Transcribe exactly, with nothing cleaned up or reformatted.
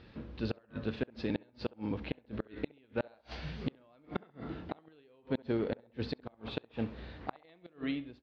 Desire of Defense in Anselm of Canterbury, any of that, you know, I'm, I'm really open to an interesting conversation. I am going to read this